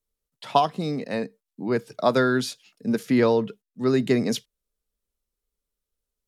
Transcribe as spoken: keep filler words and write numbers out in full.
talking and with others in the field, really getting inspiration